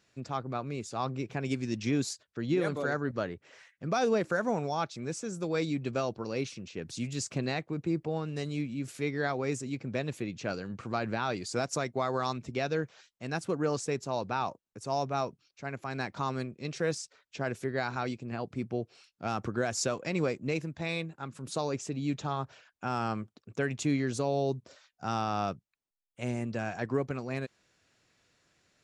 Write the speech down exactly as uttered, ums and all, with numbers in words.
and talk about me. So I'll get, kind of give you the juice for you yeah, and buddy. for everybody. And by the way, for everyone watching, this is the way you develop relationships. You just connect with people, and then you you figure out ways that you can benefit each other and provide value. So that's like why we're on together. And that's what real estate's all about. It's all about trying to find that common interest, try to figure out how you can help people uh, progress. So anyway, Nathan Payne, I'm from Salt Lake City, Utah. Um, I'm thirty-two years old. Uh, and uh, I grew up in Atlanta.